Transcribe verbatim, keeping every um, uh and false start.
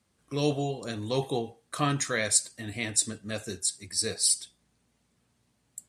Global and local contrast enhancement methods exist.